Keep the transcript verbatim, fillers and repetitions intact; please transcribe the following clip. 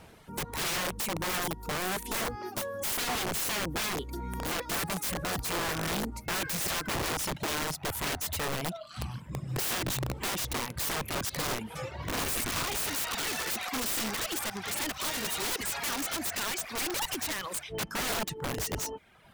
the power to really move you. Someone's so right. You're able to read your mind. I deserve a thousand dollars before it's too late. Search hashtag something's coming. Sky subscribers receive ninety-seven percent off of its latest films on Sky's three movie channels, including Enterprises.